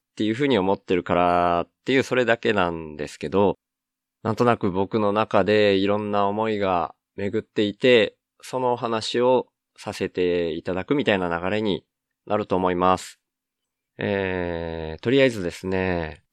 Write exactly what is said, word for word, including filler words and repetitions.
っていうふうに思ってるからっていうそれだけなんですけど、なんとなく僕の中でいろんな思いが巡っていて、その話をさせていただくみたいな流れになると思います。えー、とりあえずですね、